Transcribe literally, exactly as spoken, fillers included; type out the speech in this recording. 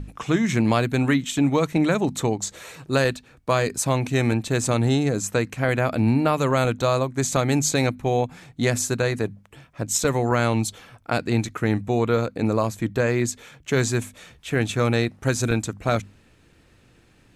conclusion might have been reached in working-level talks led by Song Kim and Choi Sun-hee as they carried out another round of dialogue, this time in Singapore yesterday. They'd had several rounds at the inter-Korean border in the last few days. Joseph Chirichone, president of Plough